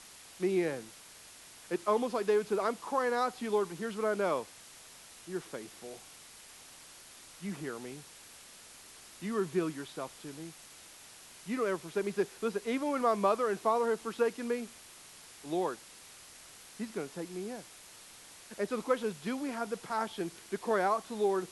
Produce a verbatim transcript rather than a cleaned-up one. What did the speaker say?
me in. It's almost like David said, I'm crying out to you, Lord, but here's what I know. You're faithful. You hear me. You reveal yourself to me. You don't ever forsake me. He said, listen, even when my mother and father have forsaken me, Lord, he's going to take me in. And so the question is, do we have the passion to cry out to the Lord